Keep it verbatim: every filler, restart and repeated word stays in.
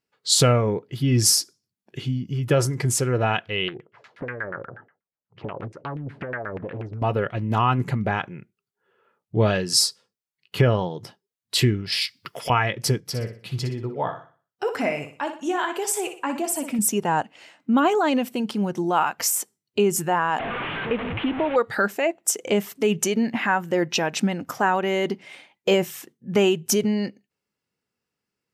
So he's he he doesn't consider that a fair kill. It's unfair that his mother, a non-combatant, was killed to sh- quiet to to continue the war. Okay, I, yeah, I guess I I guess I can see that. My line of thinking with Lux is that if people were perfect, if they didn't have their judgment clouded, if they didn't